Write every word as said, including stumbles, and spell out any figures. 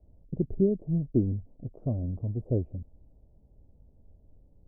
It appeared to have been a trying conversation.